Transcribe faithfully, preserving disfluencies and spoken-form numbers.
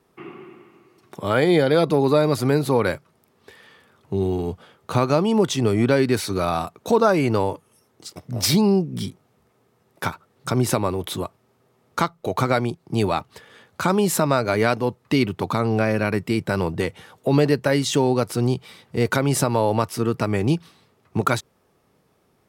はい、ありがとうございます。メンソーレ。お鏡餅の由来ですが、古代の神器か神様の器かっこ鏡には神様が宿っていると考えられていたので、おめでたい正月に神様を祀るために昔